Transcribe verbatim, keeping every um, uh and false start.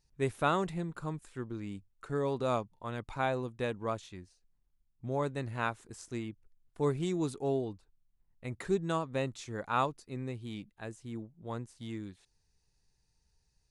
They found him comfortably curled up on a pile of dead rushes, more than half asleep, for he was old, and could not venture out in the heat as he once used.